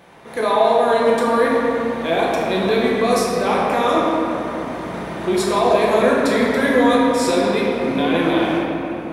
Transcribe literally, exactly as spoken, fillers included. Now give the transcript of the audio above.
Look at all of our inventory at N W bus dot com. Please call eight hundred, two three one, seven zero nine nine.